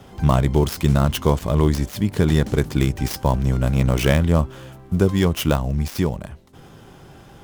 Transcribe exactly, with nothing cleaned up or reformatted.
Mariborski nadškof Alojzij Cvikl je pred leti spomnil na njeno željo, da bi odšla v misijone.